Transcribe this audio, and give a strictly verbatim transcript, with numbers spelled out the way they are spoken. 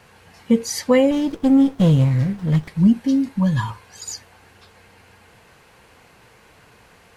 It swayed in the air like weeping willows.